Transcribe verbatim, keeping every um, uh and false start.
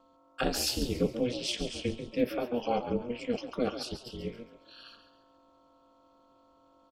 Ainsi, l'opposition se dit défavorable aux mesures coercitives.